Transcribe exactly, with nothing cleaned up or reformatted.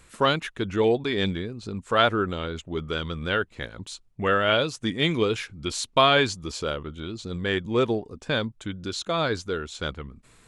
French cajoled the Indians and fraternized with them in their camps, whereas the English despised the savages and made little attempt to disguise their sentiment.